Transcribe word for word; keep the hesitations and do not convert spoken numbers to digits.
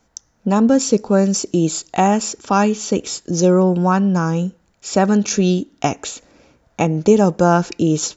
Number Sequence is S five six zero one nine seven three X and date of birth is